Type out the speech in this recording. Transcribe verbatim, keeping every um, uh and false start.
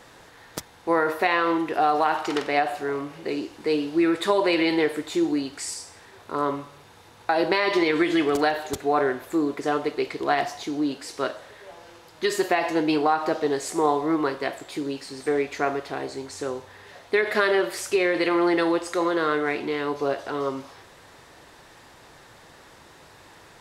were found uh, locked in a bathroom. They, they, we were told they'd been in there for two weeks. Um, I imagine they originally were left with water and food, because I don't think they could last two weeks, but just the fact of them being locked up in a small room like that for two weeks was very traumatizing. So they're kind of scared. They don't really know what's going on right now, but um,